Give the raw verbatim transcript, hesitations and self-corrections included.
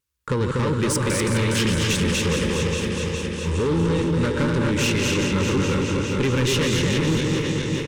Колыхал бескрайнее пшеничное поле. Волны, накатывающие друг на друга, превращали его